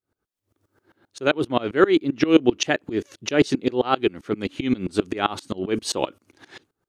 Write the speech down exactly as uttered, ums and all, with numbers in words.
So that was my very enjoyable chat with Jason Ilargan from the Humans of the Arsenal website.